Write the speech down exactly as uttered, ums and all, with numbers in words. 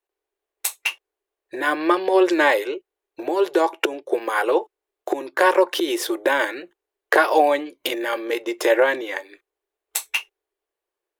Nam ma mol Nile mol dok tung kumalo kun kato ki i Sudan ka ony i nam Mediterranean.